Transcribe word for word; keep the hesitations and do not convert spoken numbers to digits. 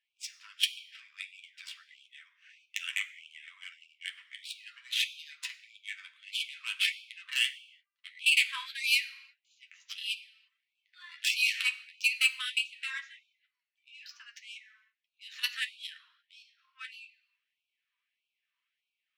sometimes you really need this right, you know, judging, you know, and everybody's, you know, they should take me, you know, they should judge, okay? Peter, how old are you? sixteen. Do you think, do you think mommy's embarrassing? Used to the time. Used to the time, yeah. What do you?